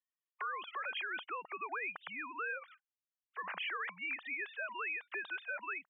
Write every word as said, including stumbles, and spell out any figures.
Ensure easy assembly, disassembly.